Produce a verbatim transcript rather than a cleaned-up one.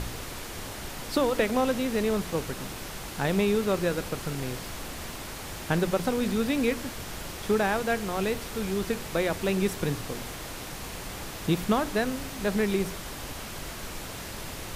So technology is anyone's property. I may use or the other person may use. And the person who is using it should have that knowledge to use it by applying his principles. If not, then definitely